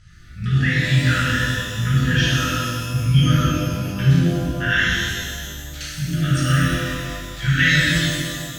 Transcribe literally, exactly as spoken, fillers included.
Nummer zwei.